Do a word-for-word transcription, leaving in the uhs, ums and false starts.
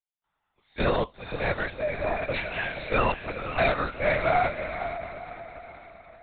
Philip would never say that. Philip would never say that.